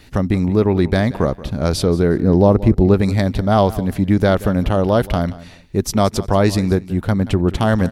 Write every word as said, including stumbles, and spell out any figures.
from being literally bankrupt. Uh, so there are you know, a lot of people living hand to mouth, and if you do that for an entire lifetime, it's not surprising that you come into retirement